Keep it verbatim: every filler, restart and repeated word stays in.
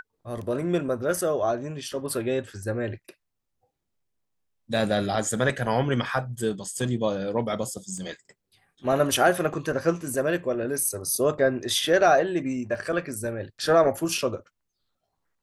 هربانين من المدرسة وقاعدين يشربوا سجاير في الزمالك. ده ده اللي على الزمالك، انا عمري ما حد بص لي ب- ربع بصه في الزمالك. ما انا مش عارف انا كنت دخلت الزمالك ولا لسه، بس هو كان الشارع اللي بيدخلك الزمالك شارع ما فيهوش شجر.